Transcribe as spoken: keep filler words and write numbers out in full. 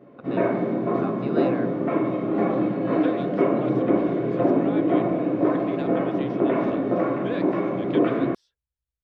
There. Talk to you later. Thanks for listening. Subscribe to get more marketing optimization insights. Next, Nick and Max.